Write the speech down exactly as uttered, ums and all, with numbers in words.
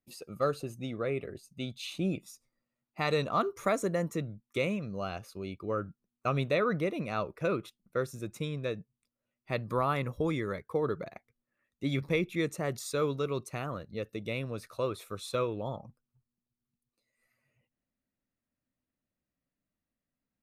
versus the Raiders. The Chiefs had an unprecedented game last week where, I mean, they were getting out-coached versus a team that had Brian Hoyer at quarterback. The Patriots had so little talent, yet the game was close for so long.